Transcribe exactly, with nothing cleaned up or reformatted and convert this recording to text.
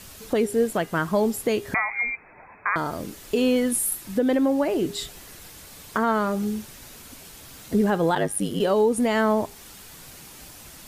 places like my home state um, is the minimum wage. Um, you have a lot of C E Os now